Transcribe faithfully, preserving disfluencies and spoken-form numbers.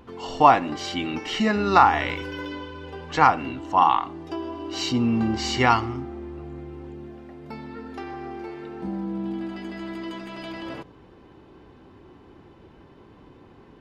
唤醒天籁，绽放馨香。